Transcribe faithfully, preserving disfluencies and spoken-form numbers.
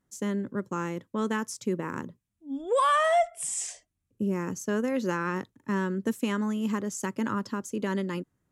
Sen replied, well, that's too bad. What? Yeah, so there's that. Um, the family had a second autopsy done in nineteen